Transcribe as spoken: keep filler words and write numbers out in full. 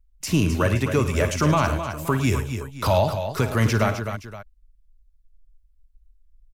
Team ready to go the extra mile for you. Call, click Grainger dot com.